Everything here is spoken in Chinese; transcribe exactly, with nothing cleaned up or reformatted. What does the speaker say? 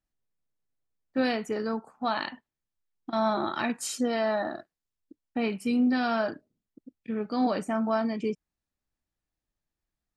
对，节奏快。嗯，而且北京的，就是跟我相关的这